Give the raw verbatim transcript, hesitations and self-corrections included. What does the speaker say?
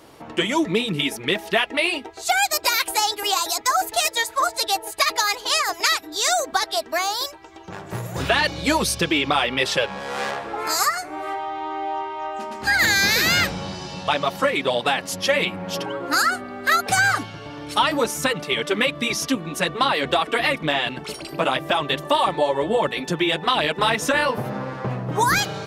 Do you mean he's miffed at me? Sure the doc's angry at you. Those kids are supposed to get stuck on him, not you, Bucket Brain. That used to be my mission. Huh? Ah! I'm afraid all that's changed. Huh? How come? I was sent here to make these students admire Doctor Eggman, but I found it far more rewarding to be admired myself. What?